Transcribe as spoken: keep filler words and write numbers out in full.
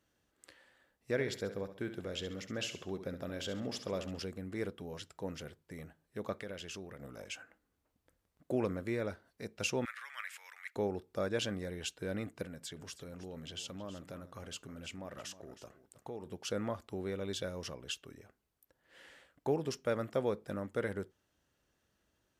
Järjestäjät ovat tyytyväisiä myös messut huipentaneeseen mustalaismusiikin virtuoosit-konserttiin, joka keräsi suuren yleisön. Kuulemme vielä, että Suomen romanifoorumi kouluttaa jäsenjärjestöjään internetsivustojen luomisessa maanantaina kahdeskymmenes marraskuuta. Koulutukseen mahtuu vielä lisää osallistujia. Koulutuspäivän tavoitteena on perehdyttää